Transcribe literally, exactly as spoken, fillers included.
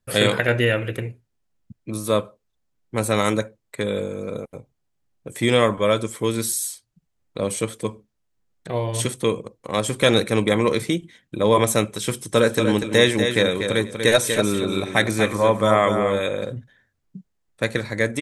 في ايوه الحاجات دي قبل كده. بالظبط. مثلا عندك فيونر برايد اوف روزس، لو شفته. اه. شفته اه شوف كان كانوا بيعملوا ايه فيه، اللي هو مثلا انت شفت طريقة طريقة المونتاج وك... المونتاج وك... وطريقة وطريقة كسر كسر الحجز الحجز الرابع، الرابع. وفاكر الحاجات